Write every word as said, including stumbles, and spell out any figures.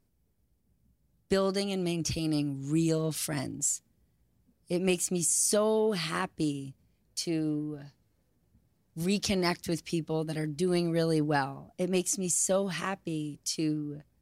building and maintaining real friends. It makes me so happy to reconnect with people that are doing really well. It makes me so happy to